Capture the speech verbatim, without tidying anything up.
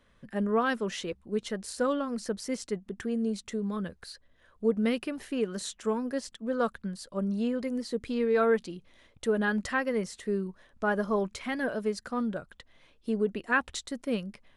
and rivalship which had so long subsisted between these two monarchs would make him feel the strongest reluctance on yielding the superiority to an antagonist who, by the whole tenor of his conduct, he would be apt to think